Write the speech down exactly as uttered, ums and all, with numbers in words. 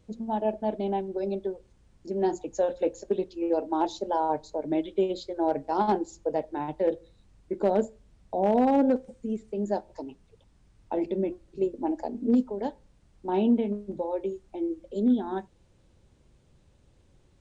మాట్లాడుతున్నారు, నేను I'm going in to gymnastics or flexibility or martial arts or meditation or dance for that matter, because all of these things are connected. Ultimately manaku anni kuda mind and body and any art